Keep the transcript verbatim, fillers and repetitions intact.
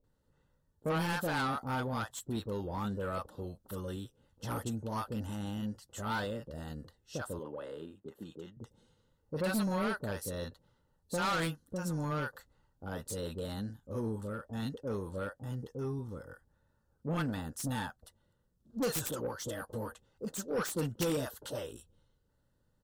For a half hour I watched people wander up hopefully, charting block in hand, try it, and shuffle away, defeated. It doesn't work, I said. Sorry, it doesn't work, I'd say again, over and over and over. One man snapped, This is the worst airport. It's worse than J F K.